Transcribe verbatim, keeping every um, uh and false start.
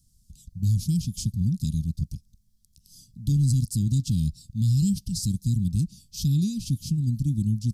भाषा शिक्षक म्हणून कार्यरत होते. दोन हजार चौदाच्या महाराष्ट्र सरकारमध्ये शालेय शिक्षण मंत्री विनोदजी